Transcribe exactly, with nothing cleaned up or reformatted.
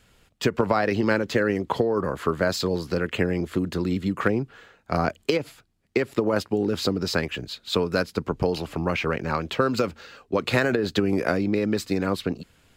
to provide a humanitarian corridor for vessels that are carrying food to leave Ukraine uh, if if the West will lift some of the sanctions. So that's the proposal from Russia right now. In terms of what Canada is doing, uh, you may have missed the announcement